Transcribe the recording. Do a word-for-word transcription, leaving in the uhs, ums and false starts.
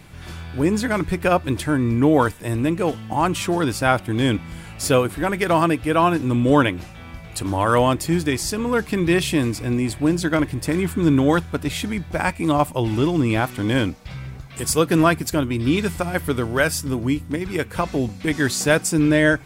Winds are going to pick up and turn north and then go onshore this afternoon. So if you're going to get on it, get on it in the morning. Tomorrow on Tuesday, similar conditions, and these winds are going to continue from the north, but they should be backing off a little in the afternoon. It's looking like it's going to be knee to thigh for the rest of the week, maybe a couple bigger sets in there.